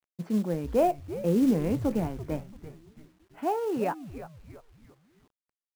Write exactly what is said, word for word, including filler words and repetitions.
친구에게 애인을 소개할 때 Hey!